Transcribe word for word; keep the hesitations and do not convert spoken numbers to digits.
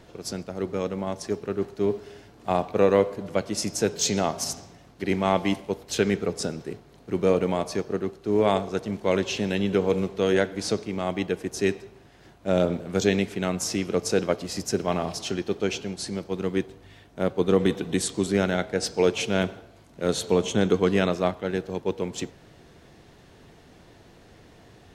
procenta hrubého domácího produktu a pro rok dva tisíce třináct, kdy má být pod třemi procenty hrubého domácího produktu a zatím koaličně není dohodnuto, jak vysoký má být deficit veřejných financí v roce dva tisíce dvanáct. Čili toto ještě musíme podrobit, podrobit diskuzi a nějaké společné, společné dohodě a na základě toho potom připravit.